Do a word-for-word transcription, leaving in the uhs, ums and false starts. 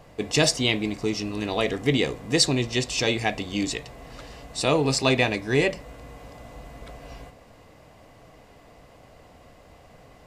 with just the ambient occlusion in a later video. This one is just to show you how to use it. So let's lay down a grid.